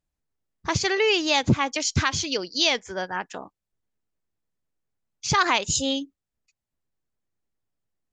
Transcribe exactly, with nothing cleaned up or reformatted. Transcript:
它是绿叶菜，就是它是有叶子的那种。上海青。